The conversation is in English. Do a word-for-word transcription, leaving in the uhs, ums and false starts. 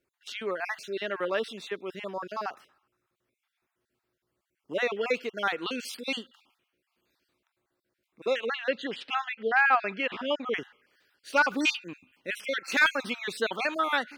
if you are actually in a relationship with Him or not. Lay awake at night, lose sleep. Let, let, let your stomach growl and get hungry. Stop eating and start challenging yourself. Am I